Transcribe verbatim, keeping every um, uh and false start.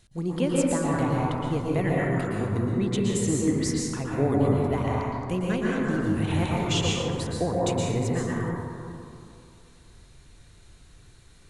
When he gets bound out, he had better not come within the reach of the seniors. I warn him of that. They might not leave him a head on his shoulders or two in his mouth.